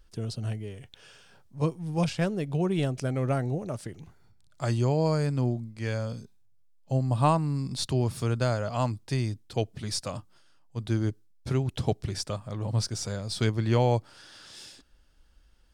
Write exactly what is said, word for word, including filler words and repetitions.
och såna här grejer. Vad, vad känner, går det egentligen att rangordna film? Ja, jag är nog, eh, om han står för det där anti-topplista och du är pro-topplista, eller vad man ska säga, så är väl jag